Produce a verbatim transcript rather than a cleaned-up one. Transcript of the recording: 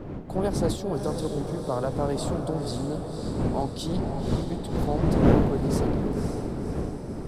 La conversation est interrompue par l'apparition d'Ondine, en qui Ruth Krant reconnaît sa nièce.